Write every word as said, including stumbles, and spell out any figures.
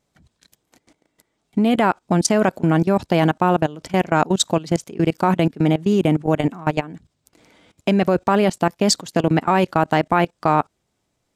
Neda on seurakunnan johtajana palvellut Herraa uskollisesti yli kaksikymmentäviisi vuoden ajan. Emme voi paljastaa keskustelumme aikaa tai paikkaa,